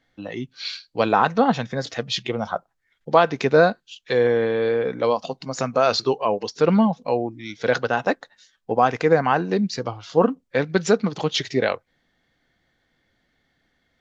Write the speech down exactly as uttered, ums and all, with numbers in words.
ولا ايه، ولا عدة، عشان في ناس بتحبش الجبنه الحادقه. وبعد كده آه، لو هتحط مثلا بقى صدوق او بسطرمه او الفراخ بتاعتك. وبعد كده يا معلم سيبها في الفرن. البيتزات ما بتاخدش كتير قوي.